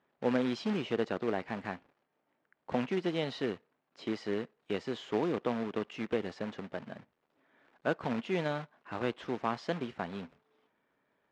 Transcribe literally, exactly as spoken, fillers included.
我们以心理学的角度来看看，恐惧这件事其实也是所有动物都具备的生存本能，而恐惧呢还会触发生理反应。